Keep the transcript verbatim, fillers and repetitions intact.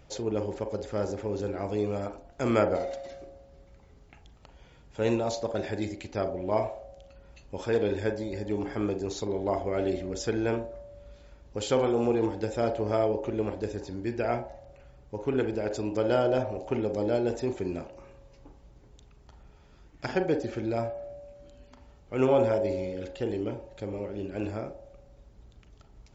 ورسوله فقد فاز فوزا عظيما. أما بعد، فإن أصدق الحديث كتاب الله، وخير الهدي هدي محمد صلى الله عليه وسلم، وشر الأمور محدثاتها، وكل محدثة بدعة، وكل بدعة ضلالة، وكل ضلالة في النار. أحبتي في الله، عنوان هذه الكلمة كما أعلن عنها